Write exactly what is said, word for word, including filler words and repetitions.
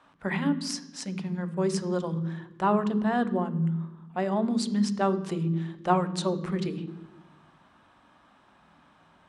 Perhaps, sinking her voice a little, thou'rt a bad one. I almost misdoubt thee, thou'rt so pretty.